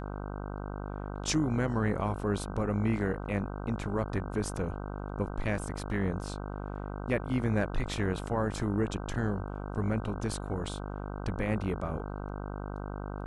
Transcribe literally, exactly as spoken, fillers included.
True memory offers but a meager and interrupted vista of past experience. Yet even that picture is far too rich a term for mental discourse to bandy about.